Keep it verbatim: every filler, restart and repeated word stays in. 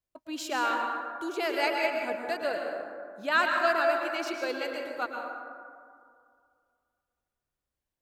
पिश्या, तुजें रॅकेट घट्ट धर. याद कर हांवें कितें शिकयल्लें तें तुका.